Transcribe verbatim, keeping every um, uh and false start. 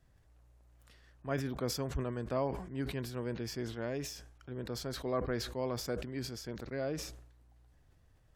Mais educação fundamental, mil quinhentos e noventa e seis reais. Alimentação escolar para a escola, sete mil e sessenta reais.